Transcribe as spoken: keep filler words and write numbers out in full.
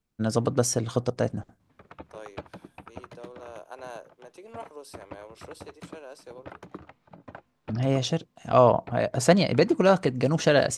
نظبط بس الخطة بتاعتنا. طيب، في دولة أنا ما تيجي نروح روسيا؟ ما هي مش روسيا دي في شرق آسيا برضه؟ هي شرق اه هي- ثانية، البلاد دي كلها كانت جنوب شرق